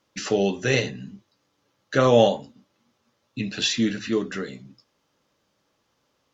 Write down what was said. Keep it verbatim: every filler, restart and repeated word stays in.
Before then, go on in pursuit of your dream.